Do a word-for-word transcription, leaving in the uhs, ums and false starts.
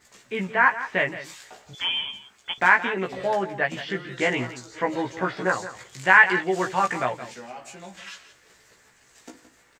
In that sense, backing in the quality that he should be getting from those personnel. That is what we're talking about.